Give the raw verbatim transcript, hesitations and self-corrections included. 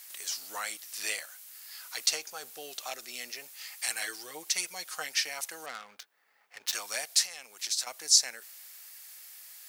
is right there. I take my bolt out of the engine and I rotate my crankshaft around until that ten, which is topped at center,